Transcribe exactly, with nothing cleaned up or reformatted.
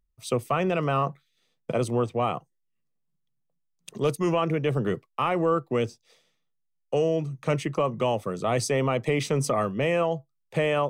So find that amount that is worthwhile. Let's move on to a different group. I work with old country club golfers. I say my patients are male, pale,